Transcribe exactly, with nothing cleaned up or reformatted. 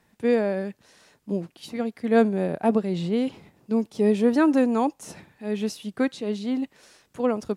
un peu euh, mon curriculum euh, abrégé. Donc, euh, je viens de Nantes. Euh, je suis coach agile pour l'entreprise